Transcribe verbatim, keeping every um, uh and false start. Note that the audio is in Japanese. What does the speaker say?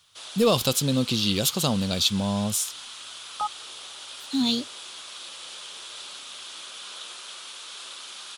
ではふたつめの記事、安香さんお願いします。はい。